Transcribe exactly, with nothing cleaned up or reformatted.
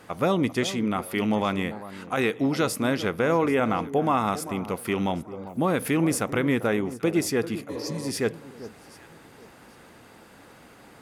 a veľmi teším na filmovanie. A je úžasné, že Veolia nám pomáha s týmto filmom. Moje filmy sa premietajú v päťdesiatich a šesťdesiatich